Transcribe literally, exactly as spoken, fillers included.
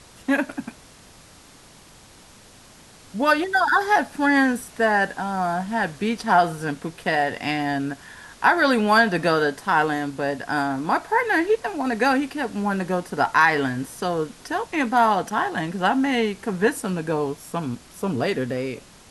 Well, you know, I had friends that uh, had beach houses in Phuket, and I really wanted to go to Thailand, but um, my partner, he didn't want to go. He kept wanting to go to the islands. So tell me about Thailand, because I may convince him to go some some later date.